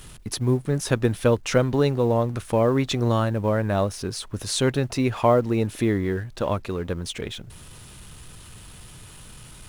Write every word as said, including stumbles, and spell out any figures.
Its movements have been felt trembling along the far-reaching line of our analysis with a certainty hardly inferior to ocular demonstration.